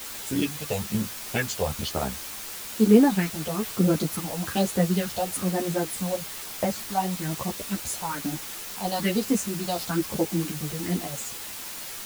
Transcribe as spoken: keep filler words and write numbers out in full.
Zu ihren Bedenken ein Stolperstein. Helene Heikendorf gehörte zum Umkreis der Widerstandsorganisation Westlein Jakob Abshagen, einer der wichtigsten Widerstandsgruppen gegen den N S.